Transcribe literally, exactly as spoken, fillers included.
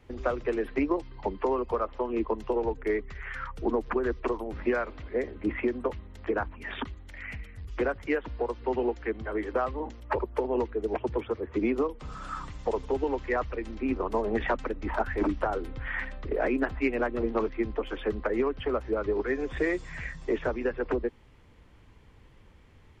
Tal que les digo, con todo el corazón y con todo lo que uno puede pronunciar, ¿eh? diciendo gracias. Gracias por todo lo que me habéis dado, por todo lo que de vosotros he recibido, por todo lo que he aprendido, ¿no? En ese aprendizaje vital. Eh, ahí nací en el año mil novecientos sesenta y ocho, en la ciudad de Ourense. Esa vida se puede